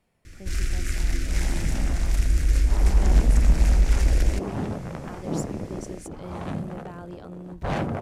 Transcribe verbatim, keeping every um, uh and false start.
Thank you guys out there. And uh, there's some places in the valley on the